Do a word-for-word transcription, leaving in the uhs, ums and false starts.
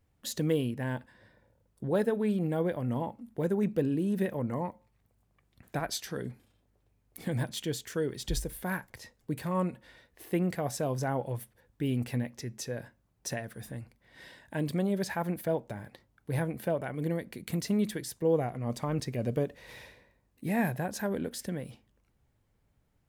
It's to me that whether we know it or not, whether we believe it or not, that's true. And that's just true. It's just a fact. We can't think ourselves out of being connected to, to everything. And many of us haven't felt that. We haven't felt that. And we're going to continue to explore that in our time together. But yeah, that's how it looks to me.